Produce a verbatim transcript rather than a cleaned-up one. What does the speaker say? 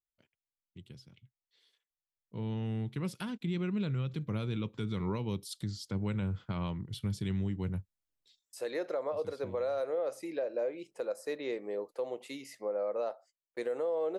Bueno, ni qué hacerle. ¿O qué más? Ah, quería verme la nueva temporada de Love, Death and Robots, que está buena. Um, es una serie muy buena. Salió otra, no otra temporada sí. nueva, sí, la, la he visto, la serie, me gustó muchísimo, la verdad. Pero no, no,